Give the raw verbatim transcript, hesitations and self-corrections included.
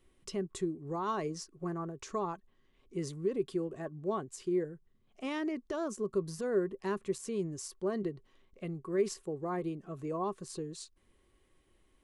attempt to rise when on a trot is ridiculed at once here, and it does look absurd after seeing the splendid and graceful riding of the officers.